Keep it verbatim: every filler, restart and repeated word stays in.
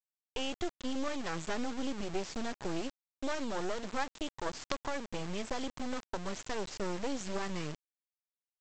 এইটো কি মই নাজানো বুলি বিবেচনা কৰি মই মলত হোৱা সেই কষ্টকৰ বেমেজালিপূৰ্ণ সমস্যাৰ ওচৰলৈ যোৱা নাই।